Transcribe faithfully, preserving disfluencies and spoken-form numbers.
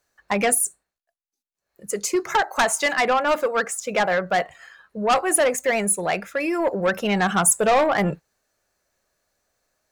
I guess it's a two-part question. I don't know if it works together, but what was that experience like for you working in a hospital? And